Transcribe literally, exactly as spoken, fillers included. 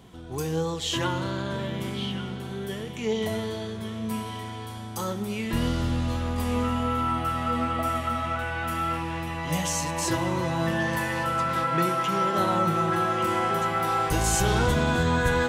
will shine again on you. Yes, it's alright, make it alright. The sun